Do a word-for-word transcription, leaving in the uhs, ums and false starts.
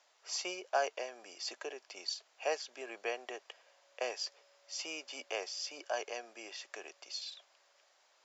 C I M B Securities has been rebranded as C G S C I M B Securities.